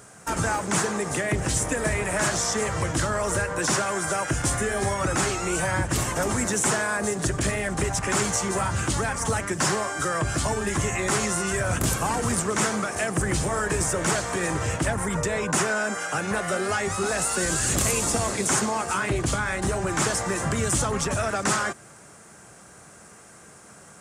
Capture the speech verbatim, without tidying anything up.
Albums in the game, still ain't had shit, but girls at the shows though still wanna meet me high. And we just signed in Japan, bitch, konnichiwa. Raps like a drunk girl, only getting easier. Always remember every word is a weapon. Every day done, another life lesson. Ain't talking smart, I ain't buying your investment. Be a soldier of the mind.